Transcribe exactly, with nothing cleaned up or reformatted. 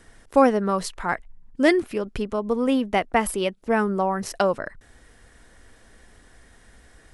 For the most part, Linfield people believed that Bessie had thrown Lawrence over.